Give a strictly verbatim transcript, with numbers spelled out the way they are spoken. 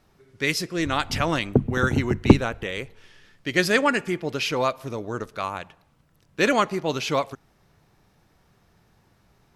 basically not telling where he would be that day, because they wanted people to show up for the Word of God. They didn't want people to show up for